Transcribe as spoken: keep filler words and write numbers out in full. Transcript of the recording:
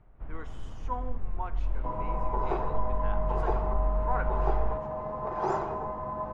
There is so much amazing data that you can have, just like a product.